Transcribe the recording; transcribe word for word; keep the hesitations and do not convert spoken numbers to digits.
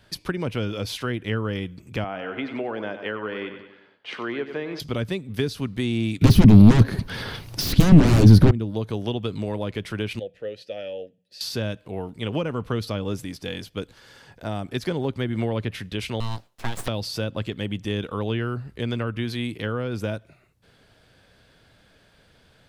He's pretty much a, a straight air raid guy, or he's more in that air raid tree of things. But I think this would be, this would look, scheme-wise, is going to look a little bit more like a traditional pro style set, or, you know, whatever pro style is these days. But um, it's going to look maybe more like a traditional pro style set, like it maybe did earlier in the Narduzzi era. Is that?